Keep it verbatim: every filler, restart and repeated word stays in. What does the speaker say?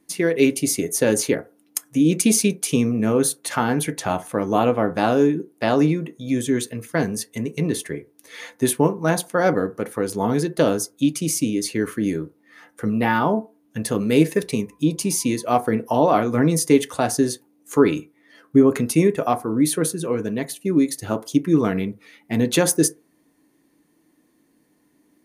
here at A T C. It says here, the E T C team knows times are tough for a lot of our value, valued users and friends in the industry. This won't last forever, but for as long as it does, E T C is here for you. From now until May fifteenth, E T C is offering all our Learning Stage classes free. We will continue to offer resources over the next few weeks to help keep you learning and adjust this